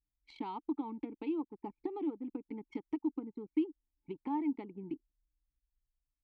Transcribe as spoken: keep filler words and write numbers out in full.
Shop కౌంటర్పై ఒక customer వదిలిపెట్టిన చెత్త కుప్పను చూసి వికారం కలిగింది.